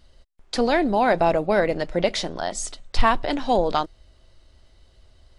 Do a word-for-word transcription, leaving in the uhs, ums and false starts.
To learn more about a word in the prediction list, tap and hold on